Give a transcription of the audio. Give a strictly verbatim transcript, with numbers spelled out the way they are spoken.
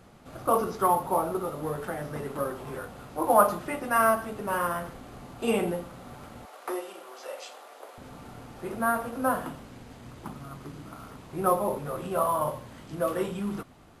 Let's go to the Strong's Concordance and look at the word translated version here. We're going to fifty-nine fifty-nine in the Hebrew section. fifty-nine fifty-nine. You know, folks, you know, he, um, you know, they use the